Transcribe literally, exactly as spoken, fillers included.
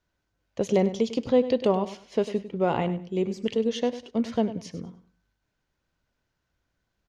Das ländlich geprägte Dorf verfügt über ein Lebensmittelgeschäft und Fremdenzimmer.